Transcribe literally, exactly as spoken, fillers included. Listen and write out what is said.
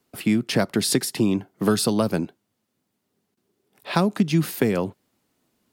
Matthew chapter sixteen, verse eleven. How could you fail